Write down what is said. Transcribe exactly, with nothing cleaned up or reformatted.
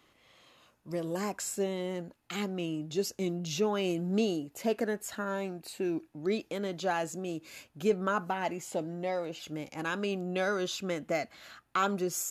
relaxing. I mean, just enjoying me, taking the time to re-energize me, give my body some nourishment. And I mean nourishment that I'm just